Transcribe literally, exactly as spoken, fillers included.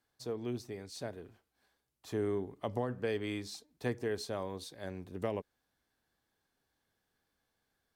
So lose the incentive to abort babies, take their cells, and develop